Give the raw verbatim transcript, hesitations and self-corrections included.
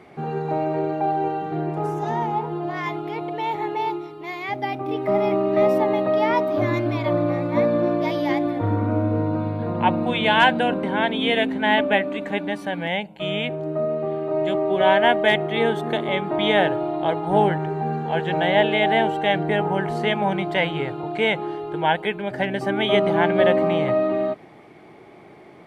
तो sir, market में हमें नया बैटरी खरीदने समय क्या ध्यान में रखना है या याद रखना है? आपको याद और ध्यान ये रखना है बैटरी खरीदने समय कि जो पुराना बैटरी है उसका एम्पियर और वोल्ट और जो नया ले रहे हैं उसका एम्पियर वोल्ट सेम होनी चाहिए। ओके, तो मार्केट में खरीदने समय ये ध्यान में रखनी है।